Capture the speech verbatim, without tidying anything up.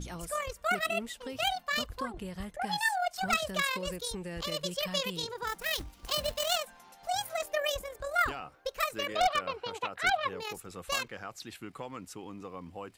aus. Mit ihm spricht Doktor Gerald Gass, Vorstandsvorsitzender der D K G. Ja, sehr geehrter Herr Staatssekretär Professor Franke, herzlich willkommen zu unserem heutigen